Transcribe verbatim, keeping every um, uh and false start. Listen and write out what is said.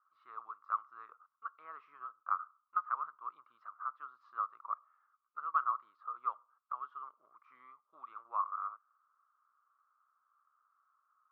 一些文章之类的，那 A I 的需求就很大。那台湾很多硬体厂它就是吃到这一块，那说半导体车用，然后说这种五 G 互联网啊。